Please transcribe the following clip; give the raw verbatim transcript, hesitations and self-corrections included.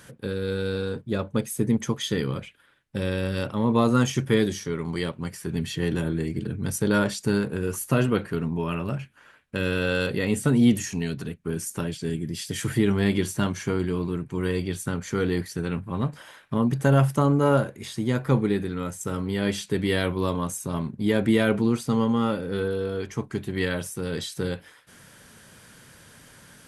Ee, yapmak istediğim çok şey var. Ee, ama bazen şüpheye düşüyorum bu yapmak istediğim şeylerle ilgili. Mesela işte e, staj bakıyorum bu aralar. Ee, ya insan iyi düşünüyor direkt böyle stajla ilgili. İşte şu firmaya girsem şöyle olur, buraya girsem şöyle yükselirim falan. Ama bir taraftan da işte ya kabul edilmezsem, ya işte bir yer bulamazsam, ya bir yer bulursam ama e, çok kötü bir yerse işte.